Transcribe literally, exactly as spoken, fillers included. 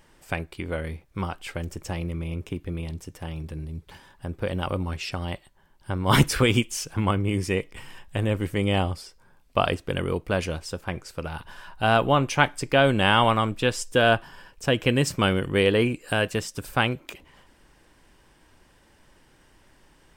Thank you very much for entertaining me and keeping me entertained and and putting up with my shite and my tweets and my music and everything else. But it's been a real pleasure, so thanks for that. Uh, one track to go now, and I'm just uh, taking this moment really uh, just to thank